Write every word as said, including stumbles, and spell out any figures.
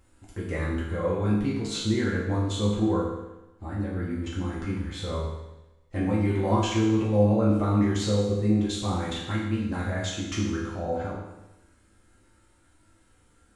began to go, and people sneered at one so poor. I never used my Peter so. And when you'd lost your little all and found yourself a thing despised, I need not ask you to recall how